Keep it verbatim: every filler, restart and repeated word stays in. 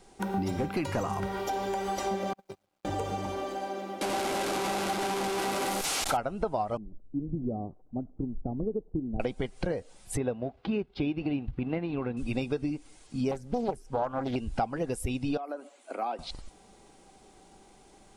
நீங்கள் கேட்கலாம். கடந்த வாரம் இந்தியா மற்றும் தமிழகத்தில் நடைபெற்ற சில முக்கிய செய்திகளின் பின்னணியுடன் இணைவது எஸ் பி எஸ் வானொலியின் தமிழக செய்தியாளர் ராஜ்.